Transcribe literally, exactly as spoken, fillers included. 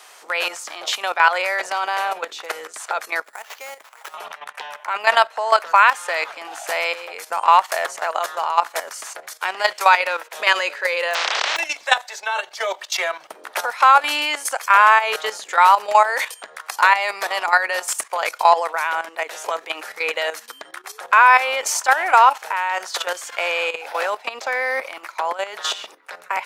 raised in Chino Valley, Arizona, which is up near Prescott. I'm gonna pull a classic and say The Office. I love The Office. I'm the Dwight of Manly Creative. Identity theft is not a joke, Jim. For hobbies, I just draw more. I'm an artist, like, all around. I just love being creative. I started off as just a oil painter in college. I